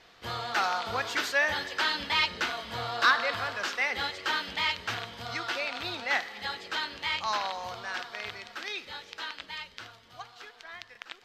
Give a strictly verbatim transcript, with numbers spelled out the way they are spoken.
Uh, what you said? Don't you come back no more. I didn't understand you. Don't you come back no more. You can't mean that. Don't you come back no more. Oh, now, baby, please. Don't you come back no more. What you trying to do?